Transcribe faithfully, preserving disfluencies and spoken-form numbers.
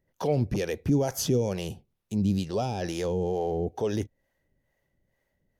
compiere più azioni individuali o collettive